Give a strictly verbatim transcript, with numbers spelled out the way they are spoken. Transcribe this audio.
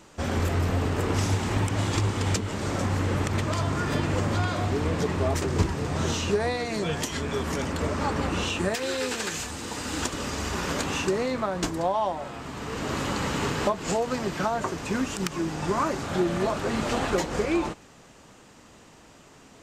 Shame. Shame. Shame on you all. Upholding the Constitution, you're right. You're, you took the bait.